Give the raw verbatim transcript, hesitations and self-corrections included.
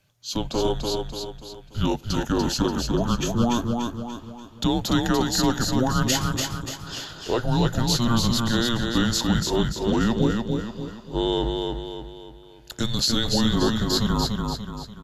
Sometimes you have to take out a second mortgage for it. Don't take out a second mortgage. I can really consider this game basically unplayable. Uh, in the same way that I consider